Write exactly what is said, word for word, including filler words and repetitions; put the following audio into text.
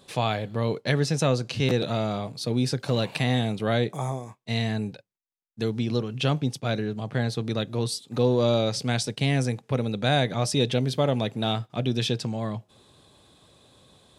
Fire, bro. Ever since I was a kid, uh, so we used to collect cans, right? Uh-huh. And there would be little jumping spiders. My parents would be like, go go uh, smash the cans and put them in the bag. I'll see a jumping spider. I'm like, nah, I'll do this shit tomorrow.